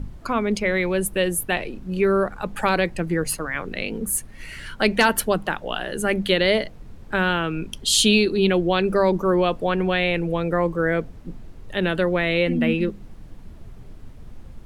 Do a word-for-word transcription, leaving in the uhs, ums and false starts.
commentary was this, that you're a product of your surroundings. Like, that's what that was. I get it. Um, she, you know, one girl grew up one way and one girl grew up another way, and mm-hmm. they